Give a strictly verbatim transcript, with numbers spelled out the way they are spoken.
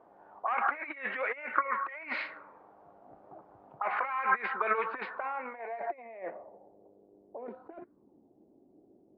और फिर ये जो एक करोड़ तेईस अफराद इस बलूचिस्तान में रहते हैं, और सब